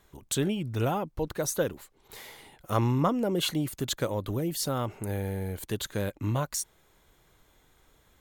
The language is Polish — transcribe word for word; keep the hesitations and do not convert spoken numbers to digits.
czyli dla podcasterów. A mam na myśli wtyczkę od Wavesa, wtyczkę Max